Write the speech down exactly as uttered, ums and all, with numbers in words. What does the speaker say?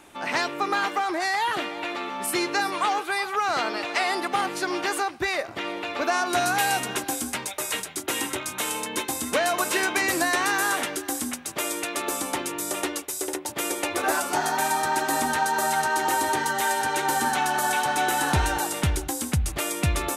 A half a mile from here, you see them old trains running, and you watch them disappear without love. Where would you be now without love?